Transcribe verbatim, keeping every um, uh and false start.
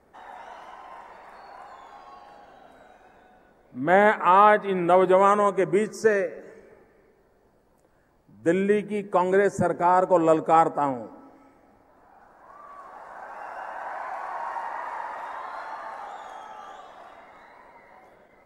मैं आज इन नौजवानों के बीच से दिल्ली की कांग्रेस सरकार को ललकारता हूं।